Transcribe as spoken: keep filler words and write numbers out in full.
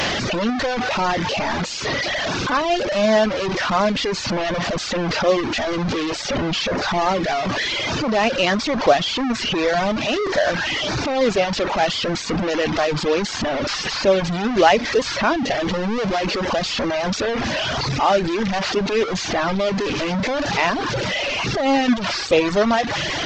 Anchor Podcast. I am a conscious manifesting coach. I am based in Chicago, and I answer questions here on Anchor. I always answer questions submitted by voice notes. So if you like this content and you would like your question answered, all you have to do is download the Anchor app and favor my